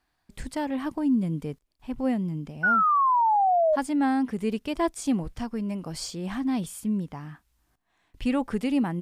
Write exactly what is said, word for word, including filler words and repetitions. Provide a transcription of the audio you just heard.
투자를 하고 있는 듯 해보였는데요. 하지만 그들이 깨닫지 못하고 있는 것이 하나 있습니다. 비록 그들이 만든